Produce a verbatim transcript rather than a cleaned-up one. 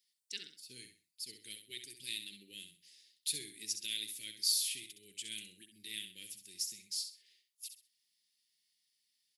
Done. Two. So we've got weekly plan number one. Two is a daily focus sheet or journal written down, both of these things.